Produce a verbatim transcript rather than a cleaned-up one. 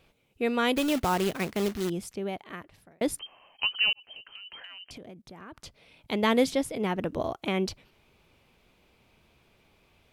Your mind and your body aren't going to be used to it at first to adapt, and that is just inevitable. And